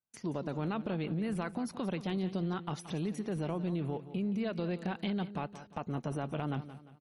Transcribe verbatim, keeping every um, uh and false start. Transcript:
мислува да го направи незаконско враќањето на австралиците заробени во Индија, додека е на пат патната забрана.